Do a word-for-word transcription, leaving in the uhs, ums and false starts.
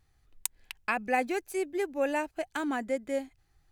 Abladzoti blibo la ƒe amadede